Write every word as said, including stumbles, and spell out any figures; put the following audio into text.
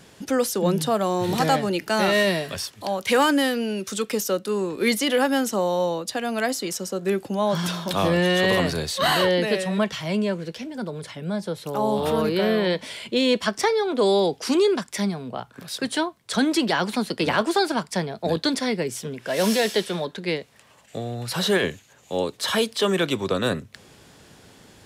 플러스 원처럼 음. 하다 네. 보니까 네. 어, 대화는 부족했어도 의지를 하면서 촬영을 할 수 있어서 늘 고마웠던. 아, 네. 저도 감사했습니다. 네, 네. 정말 다행이야. 그래도 케미가 너무 잘 맞아서. 어, 그러니까요. 예. 이 박찬영도 군인 박찬영과 그렇죠? 전직 야구 선수, 그러니까 야구 선수 박찬영 네. 어떤 차이가 있습니까? 연기할 때 좀 어떻게? 어 사실 어, 차이점이라기보다는